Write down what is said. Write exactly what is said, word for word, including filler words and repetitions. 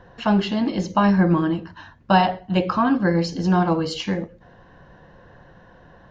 function is biharmonic, but the converse is not always true.